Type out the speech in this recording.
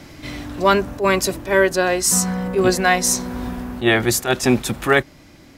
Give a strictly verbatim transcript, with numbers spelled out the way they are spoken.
One point of paradise. It was nice. Yeah, we're starting to practice.